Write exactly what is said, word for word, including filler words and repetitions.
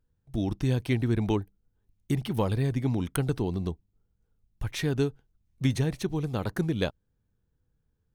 പൂർത്തിയാക്കേണ്ടിവരുമ്പോൾ എനിക്ക് വളരെയധികം ഉൽകണ്ഠ തോന്നുന്നു, പക്ഷേ അത് വിചാരിച്ച പോലെ നടക്കുന്നില്ല.